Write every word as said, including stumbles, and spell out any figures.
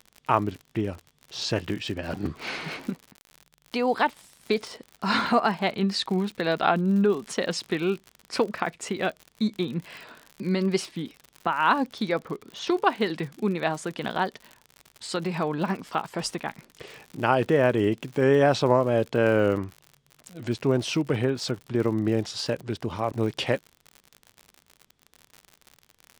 Ahmed bliver sat løs i verden. Det er jo ret fedt at have en skuespiller, der er nødt til at spille to karakterer i en. Men hvis vi bare kigger på superhelte-universet generelt, så det her jo langt fra første gang. Nej, det er det ikke. Det er som om, at øh, hvis du er en superhelt, så bliver du mere interessant, hvis du har noget kald.